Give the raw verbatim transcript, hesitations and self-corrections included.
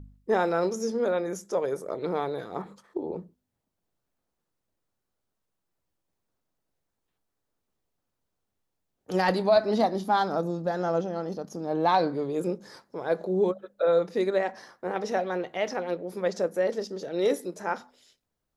Ja, dann muss ich mir dann die Storys anhören, ja. Puh. Ja, die wollten mich halt nicht fahren, also wären da wahrscheinlich auch nicht dazu in der Lage gewesen, vom Alkoholpegel her. Und dann habe ich halt meine Eltern angerufen, weil ich tatsächlich mich am nächsten Tag